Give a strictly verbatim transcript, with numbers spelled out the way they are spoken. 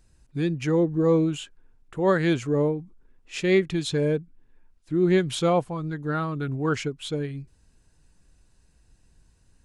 Then Job rose, tore his robe, shaved his head, threw himself on the ground, and worshipped, saying,